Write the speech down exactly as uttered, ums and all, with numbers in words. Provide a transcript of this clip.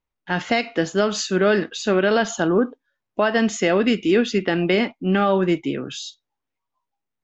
Efectes del soroll sobre la salut poden ser auditius i també no auditius.